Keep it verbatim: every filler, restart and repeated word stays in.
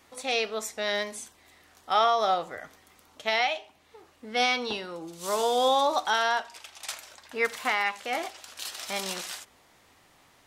tablespoons all over. Okay? Then you roll up your packet and you